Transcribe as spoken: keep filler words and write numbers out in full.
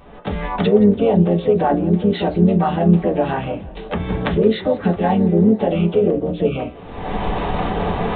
जो इनके अंदर से गालियों की शक्ल में बाहर निकल रहा है। देश को खतरा इन दोनों तरह के लोगों से है।